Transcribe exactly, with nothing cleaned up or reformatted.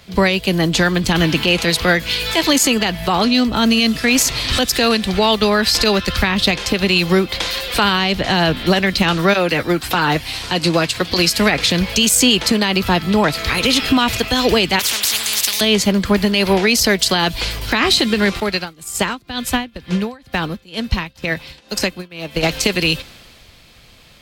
break, and then Germantown into Gaithersburg. Definitely seeing that volume on the increase. Let's go into Waldorf, still with the crash activity. Route five, uh, Leonardtown Road at Route five. Uh, do watch for police direction. D C two ninety-five North, right as you come off the Beltway. That's from seeing these delays heading toward the Naval Research Lab. Crash had been reported on the southbound side, but northbound with the impact here. Looks like we may have the activity